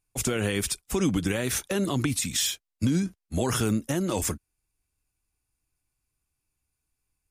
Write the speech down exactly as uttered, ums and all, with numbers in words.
Software heeft voor uw bedrijf en ambities. Nu, morgen en over